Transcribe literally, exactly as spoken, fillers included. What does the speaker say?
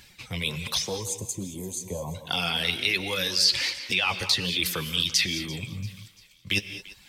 I mean, close to two years ago. Uh, it was the opportunity for me to be